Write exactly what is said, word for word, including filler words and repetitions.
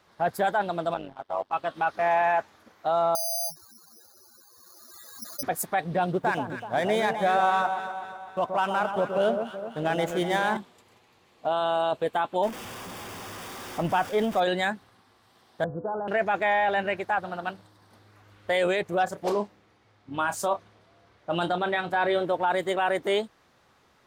hajatan teman-teman, atau paket-paket uh, spek-spek dangdutan. Nah ini ada box planar double dengan isinya uh, Betapo empat in koilnya, dan juga lenre pakai lenre kita teman-teman, T W dua sepuluh masuk. Teman-teman yang cari untuk clarity-clarity